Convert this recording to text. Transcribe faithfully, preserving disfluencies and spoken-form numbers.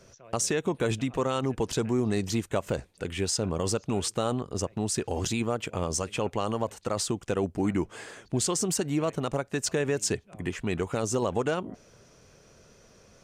Asi jako každý po ránu potřebuju nejdřív kafe, takže jsem rozepnul stan, zapnul si ohřívač a začal plánovat trasu, kterou půjdu. Musel jsem se dívat na praktické věci. Když mi docházela voda,